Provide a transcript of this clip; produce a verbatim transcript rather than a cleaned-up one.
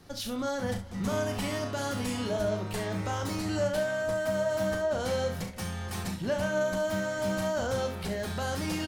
Much for money, money can't buy me love, can't buy me love. Love can't buy me love.